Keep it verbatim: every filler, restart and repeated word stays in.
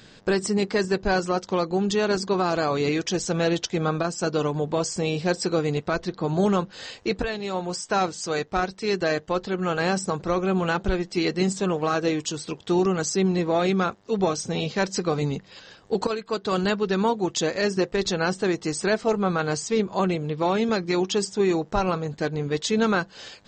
Predsjednik S D P-a Zlatko Lagumdžija razgovarao je juče s američkim ambasadorom u Bosni i Hercegovini Patrikom Moonom i prenio mu stav svoje partije da je potrebno na jasnom programu napraviti jedinstvenu vladajuću strukturu na svim nivoima u Bosni i Hercegovini. Ukoliko to ne bude moguće, S D P će nastaviti s reformama na svim onim nivoima gdje učestvuju u parlamentarnim većinama,